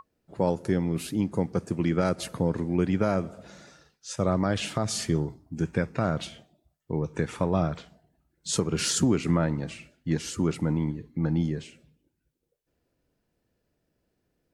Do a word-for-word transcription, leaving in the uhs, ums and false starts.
no qual temos incompatibilidades com regularidade, será mais fácil detectar ou até falar sobre as suas manhas e as suas manias.